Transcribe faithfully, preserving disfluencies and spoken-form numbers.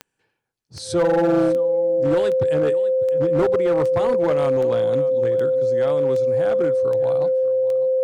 So the only and it, nobody ever found one on the land later because the island was inhabited for a while.